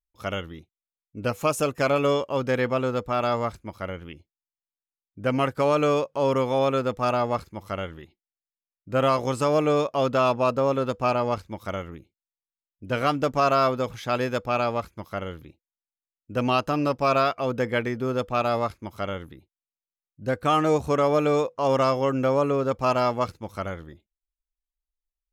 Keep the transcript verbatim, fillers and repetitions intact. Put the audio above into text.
مقرر وي. د فصل کرلو او د ریبلو دپاره وخت مقرر وي. د مړ کولو او رغولو دپاره وخت مقرر وي. د راغورځولو او د آبادولو دپاره وخت مقرر وي. د غم دپاره او د خوشحالۍ دپاره وخت مقرر وي. د ماتم دپاره او د ګډېدو دپاره وخت مقرر وي. د کاڼو خورولو او راغونډولو دپاره وخت مقرر وي.